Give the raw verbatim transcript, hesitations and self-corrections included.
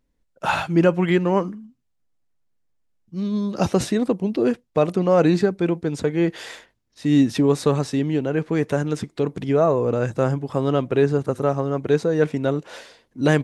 Ah, mira, porque no, mm, hasta cierto punto es parte de una avaricia, pero pensá que si, si vos sos así de millonario es porque estás en el sector privado, ¿verdad? Estás empujando una empresa, estás trabajando en una empresa y al final las